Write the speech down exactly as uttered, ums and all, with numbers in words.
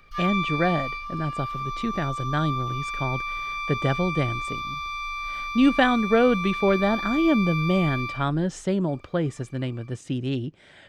and Dread, and that's off of the two thousand nine release called The Devil Dancing. Newfound Road before that, I Am the Man, Thomas, Same Old Place is the name of the C D.